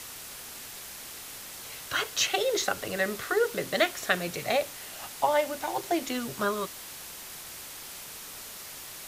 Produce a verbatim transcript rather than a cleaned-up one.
If I had changed something, an improvement, the next time I did it, I would probably do my little